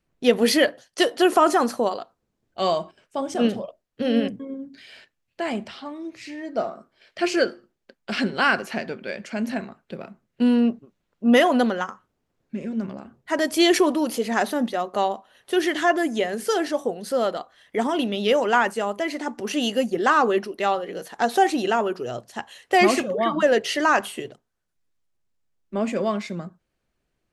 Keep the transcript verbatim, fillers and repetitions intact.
也不是，就就是方向错了。哦，方向错嗯了。嗯嗯，嗯，带汤汁的，它是很辣的菜，对不对？川菜嘛，对吧？嗯，没有那么辣，没有那么辣。它的接受度其实还算比较高，就是它的颜色是红色的，然后里面也有辣椒，但是它不是一个以辣为主调的这个菜，啊，算是以辣为主调的菜，但是毛血旺，不是为了吃辣去的。毛血旺是吗？